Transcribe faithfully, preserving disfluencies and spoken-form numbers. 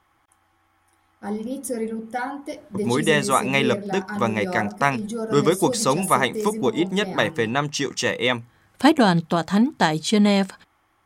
Mối đe dọa ngay lập tức và ngày càng tăng đối với cuộc sống và hạnh phúc của ít nhất bảy phẩy năm triệu trẻ em. Phái đoàn tòa thánh tại Geneva